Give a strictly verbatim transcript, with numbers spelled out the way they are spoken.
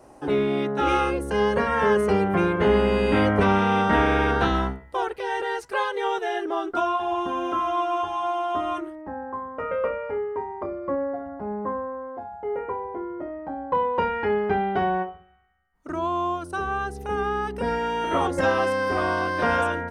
Y serás infinita, porque eres cráneo del montón. Rosas fragantes, rosas fragantes.